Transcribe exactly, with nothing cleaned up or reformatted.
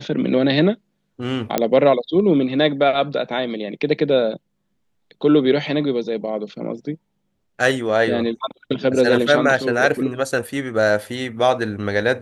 اسافر من وانا هنا امم على بره على طول، ومن هناك بقى ابدا اتعامل، يعني كده كده كله بيروح هناك بيبقى زي بعضه، فاهم قصدي؟ ايوه يعني ايوه. اللي عنده الخبره بس زي انا اللي مش فاهم عنده عشان خبره عارف ان كله. مثلا في بيبقى في بعض المجالات